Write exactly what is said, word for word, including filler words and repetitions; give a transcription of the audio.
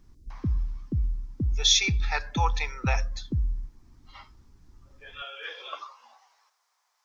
The sheep had taught him that.